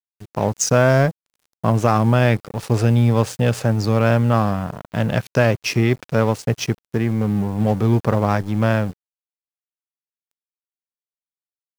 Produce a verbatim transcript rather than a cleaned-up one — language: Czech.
palce. Mám zámek osazený vlastně senzorem na N F T čip, to je vlastně čip, který v mobilu provádíme